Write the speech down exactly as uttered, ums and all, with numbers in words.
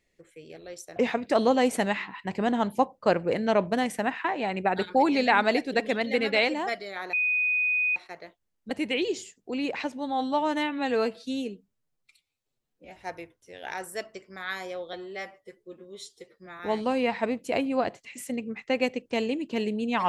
شوفي الله يا يسامحك. حبيبتي الله لا يسامحها، احنا كمان هنفكر بان ربنا يسامحها يعني بعد آمين. كل اللي يعني عملته ده كمان المشكلة ما بندعي لها. بتنبدي على حدا. ما تدعيش، قولي حسبنا الله ونعم الوكيل. يا حبيبتي عذبتك معايا وغلبتك ودوشتك معايا. والله يا حبيبتي اي وقت تحسي انك محتاجة تتكلمي كلميني على